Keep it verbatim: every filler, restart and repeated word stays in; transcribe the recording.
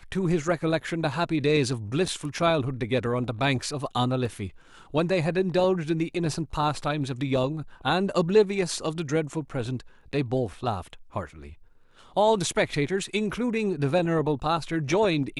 to his recollection the happy days of blissful childhood together on the banks of Anna Liffey, when they had indulged in the innocent pastimes of the young, and, oblivious of the dreadful present, they both laughed heartily. All the spectators, including the venerable pastor, joined